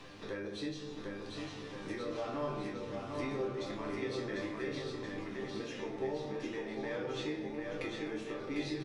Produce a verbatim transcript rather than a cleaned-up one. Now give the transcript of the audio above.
Πέρδεψης, δύο οργανώνει δύο επιστημονικές ημερίδες με σκοπό την ενημέρωση και την ευαισθητοποίηση